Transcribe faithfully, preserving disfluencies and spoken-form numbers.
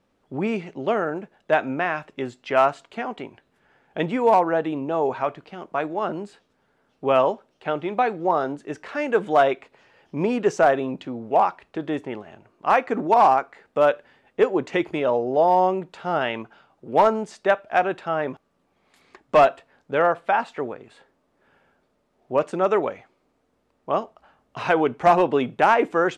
We learned that math is just counting. And you already know how to count by ones. Well, counting by ones is kind of like me deciding to walk to Disneyland. I could walk, but it would take me a long time, one step at a time. But there are faster ways. What's another way? Well, I would probably die first